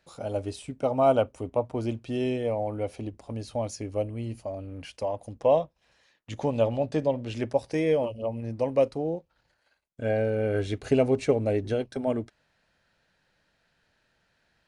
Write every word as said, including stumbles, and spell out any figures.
Elle avait super mal, elle pouvait pas poser le pied, on lui a fait les premiers soins, elle s'est évanouie, enfin, je te raconte pas. Du coup, on est remonté dans le... Je l'ai porté, on l'a emmené dans le bateau. Euh, j'ai pris la voiture, on allait directement à l'hôpital.